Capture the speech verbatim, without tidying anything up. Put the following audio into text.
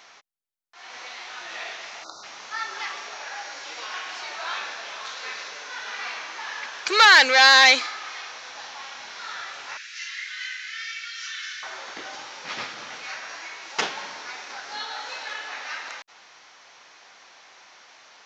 Come on, Rye.